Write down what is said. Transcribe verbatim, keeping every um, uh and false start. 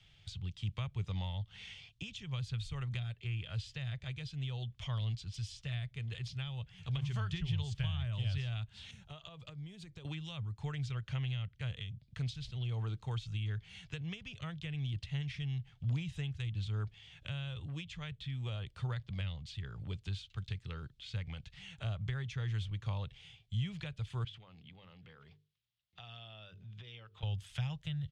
possibly keep up with them all. Each of us have sort of got a, a stack. I guess in the old parlance, it's a stack, and it's now a, a bunch a of digital stack, files, yes. yeah, uh, of, of music that we love, recordings that are coming out uh, consistently over the course of the year that maybe aren't getting the attention we think they deserve. Uh, we tried to uh, correct the balance here with this particular segment. Uh, Buried Treasures, we call it. You've got the first one you want on Barry. Uh, they are called Falcon